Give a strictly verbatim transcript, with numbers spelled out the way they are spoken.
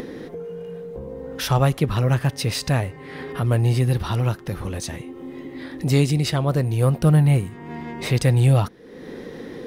সবাইকে ভালো রাখার চেষ্টায় আমরা নিজেদের ভালো রাখতে ভুলে যাই। যে জিনিস আমাদের নিয়ন্ত্রণে নেই সেটা নিয়েও